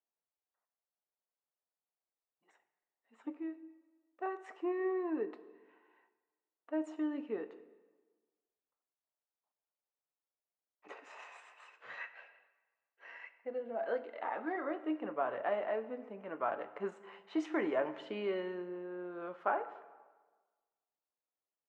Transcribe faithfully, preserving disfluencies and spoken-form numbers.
He's he's like, "Uh, that's cute. That's really cute." I don't know, like, I we're we're thinking about it. I I've been thinking about it 'cause she's pretty young. She is five?